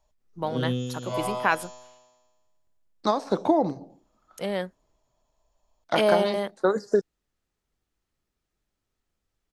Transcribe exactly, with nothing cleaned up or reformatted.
Bom, né? Só que eu fiz em casa. Nossa, como? É. A carne é É, tão específica.